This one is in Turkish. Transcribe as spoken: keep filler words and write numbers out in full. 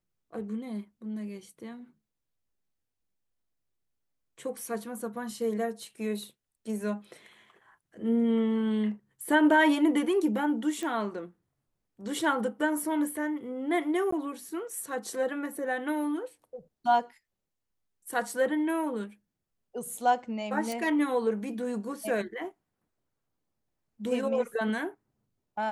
Ay bu ne? Bunu da geçtim. Çok saçma sapan şeyler çıkıyor Gizo. Hmm, sen daha yeni dedin ki ben duş aldım. Duş aldıktan sonra sen ne, ne olursun? Saçların mesela ne olur? Islak, Saçların ne olur? ıslak, Başka nemli. ne olur? Bir duygu söyle. Duyu Temiz. organı.